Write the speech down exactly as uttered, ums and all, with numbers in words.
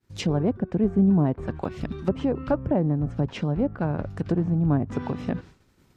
Человек, который занимается кофе. Вообще, как правильно назвать человека, который занимается кофе?